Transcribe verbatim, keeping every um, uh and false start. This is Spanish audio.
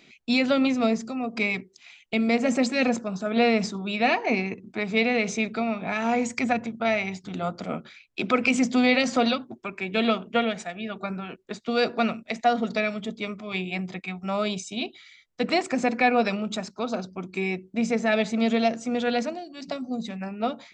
Y es lo mismo, es como que en vez de hacerse responsable de su vida, eh, prefiere decir como, ay, es que esa tipa esto y lo otro. Y porque si estuviera solo, porque yo lo, yo lo he sabido, cuando estuve, bueno, he estado soltera mucho tiempo y entre que no y sí, te tienes que hacer cargo de muchas cosas, porque dices, a ver, si mis, rela- si mis relaciones no están funcionando,